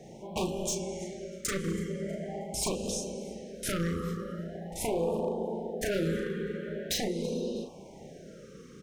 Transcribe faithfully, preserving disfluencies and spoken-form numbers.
eight, seven, six, five, four, three, two.